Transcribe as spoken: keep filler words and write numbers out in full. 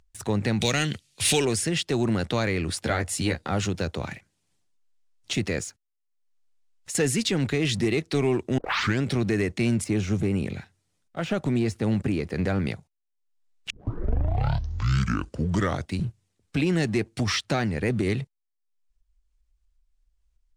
contemporan folosește următoarea ilustrație ajutătoare. Citez. Să zicem că ești directorul unui centru de detenție juvenilă, așa cum este un prieten de-al meu. Cu gratii, plină de puștani rebeli,